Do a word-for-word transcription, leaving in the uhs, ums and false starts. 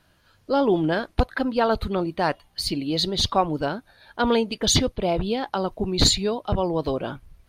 L'alumne pot canviar la tonalitat, si li és més còmode, amb la indicació prèvia a la comissió avaluadora.